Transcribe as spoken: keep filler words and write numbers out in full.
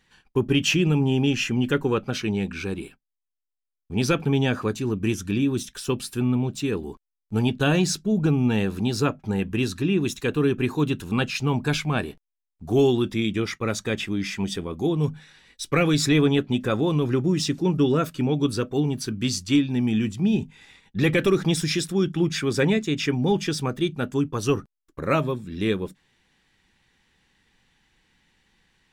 по причинам, не имеющим никакого отношения к жаре. Внезапно меня охватила брезгливость к собственному телу, но не та испуганная, внезапная брезгливость, которая приходит в ночном кошмаре. Голый ты идешь по раскачивающемуся вагону, справа и слева нет никого, но в любую секунду лавки могут заполниться бездельными людьми, для которых не существует лучшего занятия, чем молча смотреть на твой позор вправо-влево.